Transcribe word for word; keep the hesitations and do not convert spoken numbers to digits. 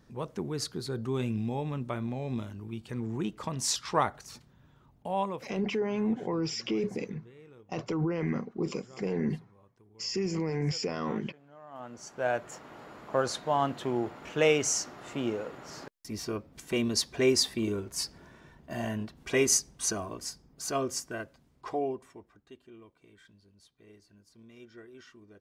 What the whiskers are doing moment by moment, we can reconstruct all of entering or escaping at the rim with a thin, sizzling sound. Neurons that correspond to place fields. These are famous place fields and place cells, cells that code for particular locations in space, and it's a major issue that